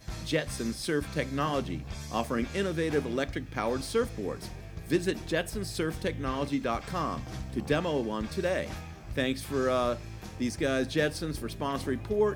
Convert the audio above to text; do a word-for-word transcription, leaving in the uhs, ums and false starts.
Jetson Surf Technology, offering innovative electric-powered surfboards. Visit jetson surf technology dot com to demo one today. Thanks for uh, these guys, Jetsons, for sponsoring Port,